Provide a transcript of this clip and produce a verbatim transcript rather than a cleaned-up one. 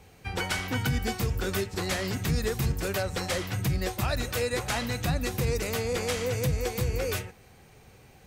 तुझी चुक विच आई तेरे बूथड़ा सजाई, इन्हें पार तेरे काने काने तेरे।